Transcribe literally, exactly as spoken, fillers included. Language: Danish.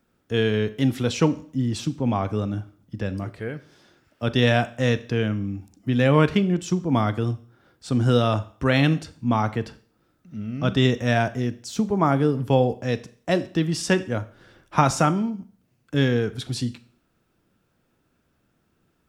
øh, inflation i supermarkederne i Danmark. Okay. Og det er, at øh, vi laver et helt nyt supermarked, som hedder Brand Market. Mm. Og det er et supermarked, hvor at alt det, vi sælger, har samme, øh, hvad skal man sige,